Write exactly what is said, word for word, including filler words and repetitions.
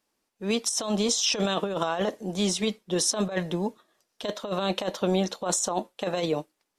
huit cent dix chemin Rural dix-huit de Saint-Baldou, quatre-vingt-quatre mille trois cents Cavaillon